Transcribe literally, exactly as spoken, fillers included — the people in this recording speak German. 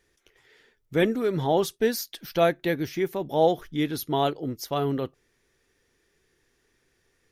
Wenn du im Haus bist, steigt der Geschirrverbrauch jedes Mal um zweihundert